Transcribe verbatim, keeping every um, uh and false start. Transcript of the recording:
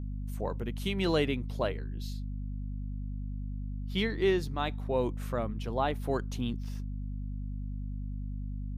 for, but accumulating players. Here is my quote from July fourteenth,